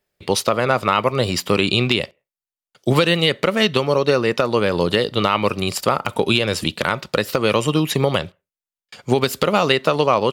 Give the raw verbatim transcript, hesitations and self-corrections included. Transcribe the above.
postavená v námornej histórii Indie. Uvedenie prvej domorodej lietadlovej lode do námorníctva ako í en es Vikrant predstavuje rozhodujúci moment. Vôbec prvá lietadlová loď